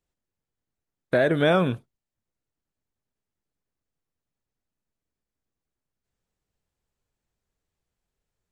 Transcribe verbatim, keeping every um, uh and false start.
Sério mesmo?